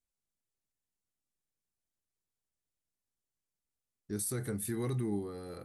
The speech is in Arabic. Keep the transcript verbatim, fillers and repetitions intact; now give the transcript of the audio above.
يسا كان في برضو